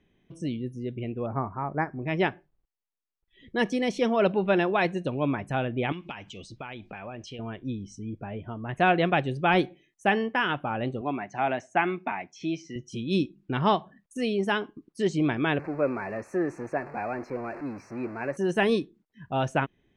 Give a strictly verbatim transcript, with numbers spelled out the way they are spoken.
至于就直接偏多了哈。好，来我们看一下，那今天现货的部分呢，外资总共买超了两百九十八亿，百万、千万、亿、十亿、百亿哈，买超了两百九十八亿，三大法人总共买超了三百七十几亿，然后自营商自行买卖的部分买了四十三百万、千万、亿、十亿，买了四十三亿，呃，散